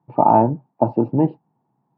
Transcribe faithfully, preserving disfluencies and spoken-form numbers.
Vor allem, was ist nicht?